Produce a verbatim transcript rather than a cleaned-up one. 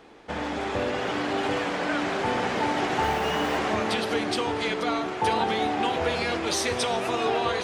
Just been talking about Derby not being able to sit off, otherwise